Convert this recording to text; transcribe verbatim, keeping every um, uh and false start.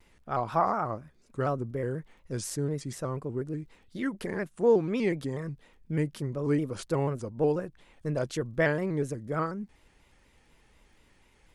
"Aha!" growled the bear as soon as he saw Uncle Wiggily. "You can't fool me again, making believe a stone is a bullet and that your bang is a gun."